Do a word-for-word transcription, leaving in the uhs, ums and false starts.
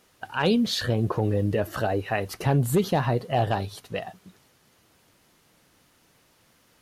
Einschränkungen der Freiheit kann Sicherheit erreicht werden.